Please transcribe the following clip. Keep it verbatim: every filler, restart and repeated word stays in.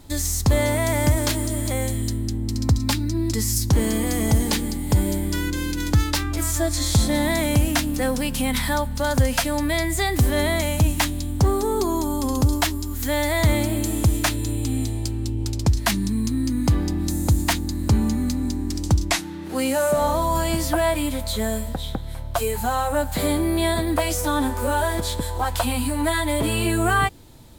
despair, despair. It's such a shame that we can't help other humans in vain. Ooh, vain. Mm-hmm. We are always ready to judge, give our opinion based on a grudge. Why can't humanity rise?